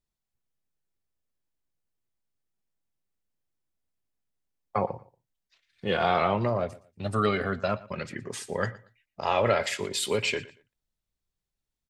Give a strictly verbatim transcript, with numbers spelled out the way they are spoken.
Oh, yeah, I don't know. I've never really heard that point of view before. I would actually switch it.